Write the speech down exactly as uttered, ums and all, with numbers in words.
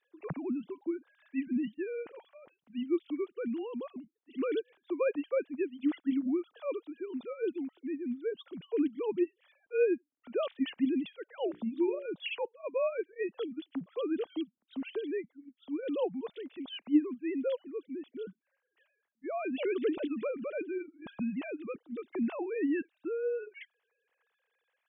Aber ohne so cool. Wie will ich, äh, doch, wie wirst du das bei Noah machen? Ich meine, soweit ich weiß, sind ja Videospiele U S K-liche Unterhaltungsmedien Selbstkontrolle, glaube ich. Äh, du darfst die Spiele nicht verkaufen, so als Shop, aber als Eltern bist du quasi dafür zuständig, zu erlauben, was dein Kind spielt und sehen darf und was nicht, ne? Ja, also ich würde nicht, also, also, ja, also was, was genau er jetzt, äh,